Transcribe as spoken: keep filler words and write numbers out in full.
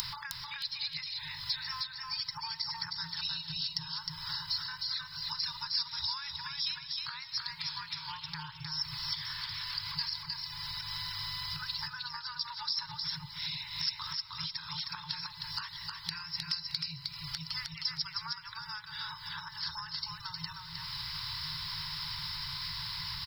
Freunde, die immer wieder